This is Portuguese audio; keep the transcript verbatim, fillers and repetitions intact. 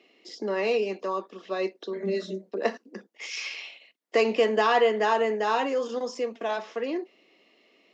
não é? Então aproveito mesmo para... Tenho que andar, andar, andar, eles vão sempre à frente.